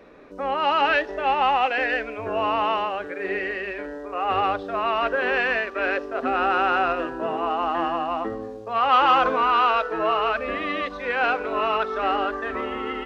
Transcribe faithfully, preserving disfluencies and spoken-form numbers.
Ai Salem noa grif flasha de veshelpa Farmacoanici noa șasemi